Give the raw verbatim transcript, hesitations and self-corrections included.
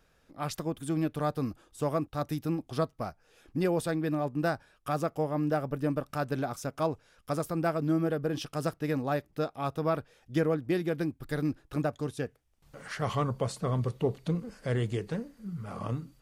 Аштық өткізуіне тұратын, соған татитын құжат па? Міне осы әңгіменің алдында қазақ қоғамындағы бірден бір қадірлі ақсақал, Қазақстандағы нөмірі бірінші қазақ деген лайықты аты бар Герольд Бельгердің пікірін тыңдап көрсек. Шаханов бастаған бір топтың әрекеті маған